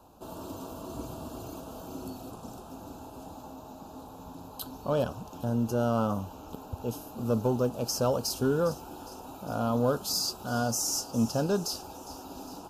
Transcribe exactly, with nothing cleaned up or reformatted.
Oh yeah, and uh, if the Bulldog X L extruder uh, works as intended,